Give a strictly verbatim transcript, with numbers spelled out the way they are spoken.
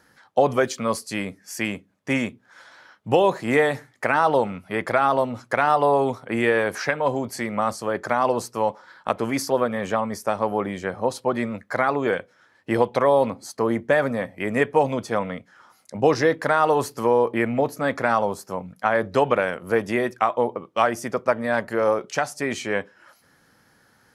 Od večnosti si ty. Boh je kráľom, je kráľom kráľov, je všemohúci, má svoje kráľovstvo a tu vyslovene žalmista hovorí, že Hospodin kráľuje. Jeho trón stojí pevne, je nepohnuteľný. Božie kráľovstvo je mocné kráľovstvo a je dobré vedieť a aj si to tak nejak častejšie